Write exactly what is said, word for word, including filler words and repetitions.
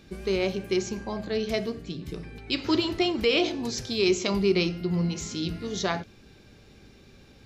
o T R T se encontra irredutível. E por entendermos que esse é um direito do município, já